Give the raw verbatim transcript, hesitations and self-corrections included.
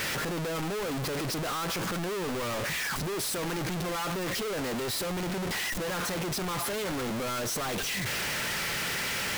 I could have done more. You take it to the entrepreneur world. There's so many people out there killing it. There's so many people. Then I take it to my family, bro. It's like,